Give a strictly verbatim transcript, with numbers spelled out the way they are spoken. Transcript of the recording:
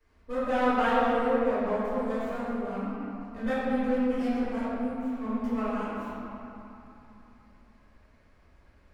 But uh, by faith, uh, God will let us alone, and let me bring the antibiotics home to our house.